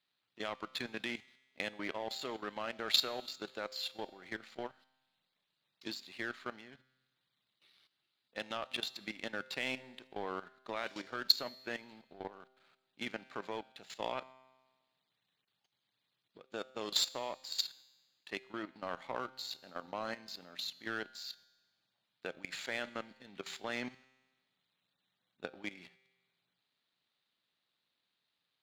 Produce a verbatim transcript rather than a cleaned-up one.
the opportunity, and we also remind ourselves that that's what we're here for, is to hear from you, and not just to be entertained or glad we heard something or even provoked to thought, but that those thoughts take root in our hearts and our minds and our spirits, that we fan them into flame, that we